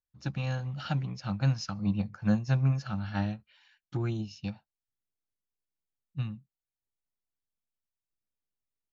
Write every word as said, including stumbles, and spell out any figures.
这边旱冰场更少一点，可能真冰场还多一些。嗯。